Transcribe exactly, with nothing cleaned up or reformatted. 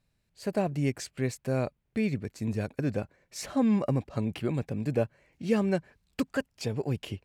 ꯁꯇꯥꯕꯗꯤ ꯑꯦꯛꯁꯄ꯭ꯔꯦꯁꯇ ꯄꯤꯔꯤꯕ ꯆꯤꯟꯖꯥꯛ ꯑꯗꯨꯗ ꯁꯝ ꯑꯃ ꯐꯪꯈꯤꯕ ꯃꯇꯝꯗꯨꯗ ꯌꯥꯝꯅ ꯇꯨꯀꯠꯆꯕ ꯑꯣꯏꯈꯤ ꯫